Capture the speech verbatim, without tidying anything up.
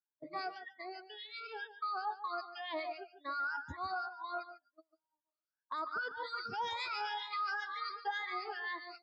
अब तुझे याद कर